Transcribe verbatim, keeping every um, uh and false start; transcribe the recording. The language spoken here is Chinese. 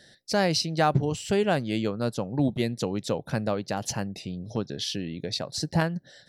在新加坡虽然也有那种路边走一走看到一家餐厅或者是一个小吃摊，